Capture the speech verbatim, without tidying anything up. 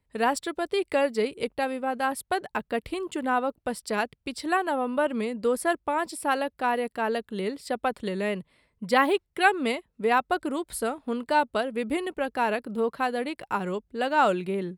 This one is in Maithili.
राष्ट्रपति करजई एकटा विवादास्पद आ कठिन चुनावक पश्चात पछिला नवम्बरमे दोसर पाँच सालक कार्यकालक लेल शपथ लेलनि, जाहिक क्रममे व्यापक रूपसँ हुनका पर विभिन्न प्रकारक धोखाधड़ीक आरोप लगाओल गेल।